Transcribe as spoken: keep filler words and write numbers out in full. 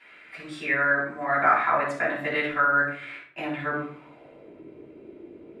can hear more about how it's benefited her and her